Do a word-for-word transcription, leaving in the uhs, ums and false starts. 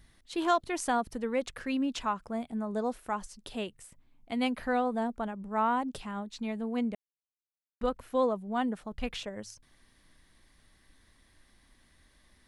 She helped herself to the rich creamy chocolate and the little frosted cakes, and then curled up on a broad couch near the window, a book full of wonderful pictures.